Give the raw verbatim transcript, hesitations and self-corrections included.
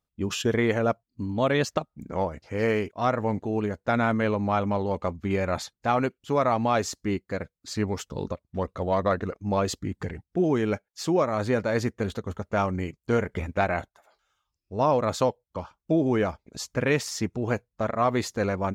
Jussi Riihelä. Morjesta. Noin, hei arvon kuulijat, tänään meillä on maailmanluokan vieras. Tämä on nyt suoraan MySpeaker-sivustolta, moikka vaan kaikille MySpeakerin puhujille. Suoraan sieltä esittelystä, koska tämä on niin törkeen täräyttävä. Laura Sokka, puhuja, stressipuhetta ravistelevan